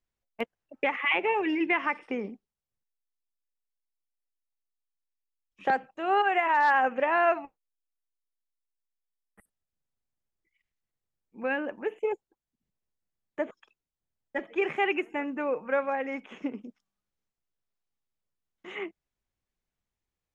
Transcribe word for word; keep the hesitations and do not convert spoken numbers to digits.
فيها حاجة والليل فيها حاجتين. شطورة، برافو. وال- بصي، تف- تفكير خارج الصندوق، برافو عليكي.